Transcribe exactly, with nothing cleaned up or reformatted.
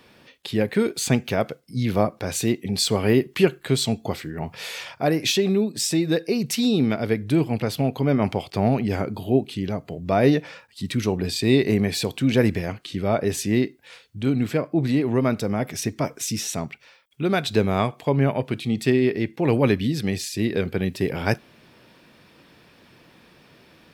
qui a que cinq caps, il va passer une soirée pire que son coiffure. Allez, chez nous, c'est The A-Team, avec deux remplacements quand même importants. Il y a Gros qui est là pour Bye, qui est toujours blessé, et mais surtout Jalibert, qui va essayer de nous faire oublier Roman Tamac. C'est pas si simple. Le match démarre, première opportunité est pour le Wallabies, mais c'est une pénalité ratée.